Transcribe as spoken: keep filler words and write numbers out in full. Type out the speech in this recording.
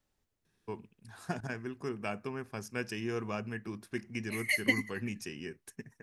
तो बिल्कुल दांतों में फंसना चाहिए और बाद में टूथपिक की जरूरत जरूर पड़नी चाहिए।